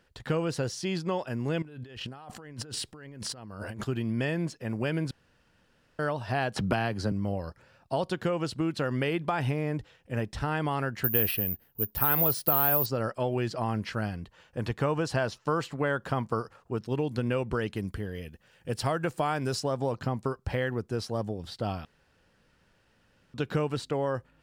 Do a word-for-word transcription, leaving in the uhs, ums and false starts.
Tecovas has seasonal and limited edition offerings this spring and summer, including men's and women's apparel, hats, bags, and more. All Tecovas boots are made by hand in a time-honored tradition with timeless styles that are always on trend. And Tecovas has first wear comfort with little to no break-in period. It's hard to find this level of comfort paired with this level of style. Tecovas store